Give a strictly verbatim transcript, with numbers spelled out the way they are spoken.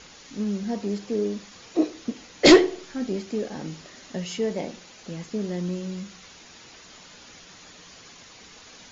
Mm, how do you still how do you still um assure that they are still learning?